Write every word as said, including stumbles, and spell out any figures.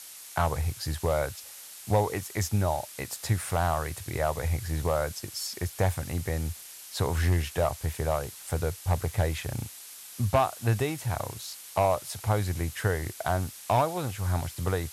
Albert Hicks's words. Well, it's it's not. It's too flowery to be Albert Hicks's words. It's it's definitely been sort of zhuzhed up, if you like, for the publication. But the details are supposedly true, and I wasn't sure how much to believe.